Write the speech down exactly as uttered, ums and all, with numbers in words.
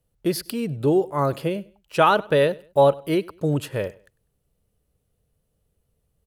इसकी दो आँखें, चार पैर और एक पूँछ है।